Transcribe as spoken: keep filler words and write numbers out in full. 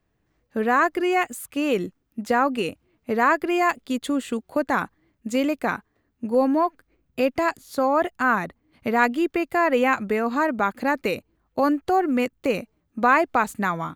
ᱨᱟᱜᱽ ᱨᱮᱭᱟᱜ ᱥᱠᱮᱞ ᱡᱟᱣᱜᱮ ᱨᱟᱜᱽ ᱨᱮᱭᱟᱜ ᱠᱤᱪᱷᱩ ᱥᱩᱠᱷᱚᱛᱟ, ᱡᱮᱞᱮᱠᱟ ᱜᱚᱢᱚᱠ, ᱮᱴᱟᱜ ᱥᱚᱨ ᱟᱨ ᱨᱟᱜᱤᱯᱮᱠᱟ ᱨᱮᱭᱟᱜ ᱵᱮᱣᱦᱟᱨ ᱵᱟᱠᱷᱨᱟᱛᱮ ᱚᱱᱛᱚᱨ ᱢᱮᱫᱛᱮ ᱵᱟᱭ ᱯᱟᱥᱱᱟᱣᱟ ᱾